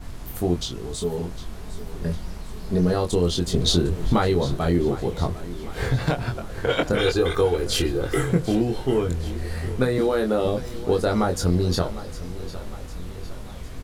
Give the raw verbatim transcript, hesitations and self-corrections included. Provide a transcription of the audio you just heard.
复职，我说，哎、欸，你们要做的事情是卖一碗白玉萝卜汤，真的是有够委屈的。不会，那因为呢，我在卖成品小